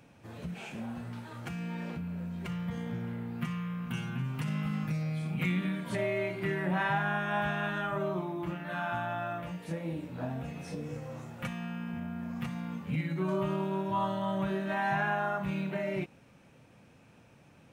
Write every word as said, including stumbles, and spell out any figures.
You take your high road and I'll take mine too. You go on without me, baby.